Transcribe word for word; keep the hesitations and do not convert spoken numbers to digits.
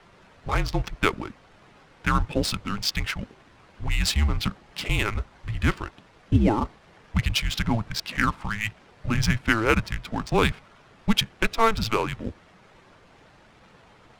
Lions don't think that way. They're impulsive, they're instinctual. We as humans are, can be different. Yeah. We can choose to go with this carefree, laissez-faire attitude towards life, which at times is valuable.